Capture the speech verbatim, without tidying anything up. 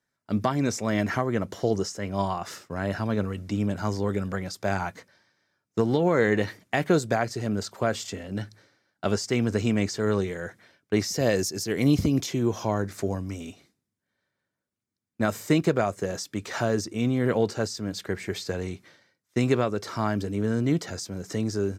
I'm buying this land. How are we going to pull this thing off, right? How am I going to redeem it? How's the Lord going to bring us back? The Lord echoes back to him this question of a statement that he makes earlier, but he says, is there anything too hard for me? Now think about this, because in your Old Testament scripture study, think about the times, and even in the New Testament, the things that